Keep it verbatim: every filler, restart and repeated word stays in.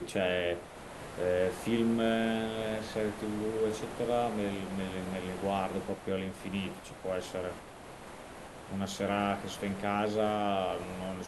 cioè eh, film, serie tv eccetera, me, me, me li guardo proprio all'infinito, cioè può essere una sera che sto in casa, non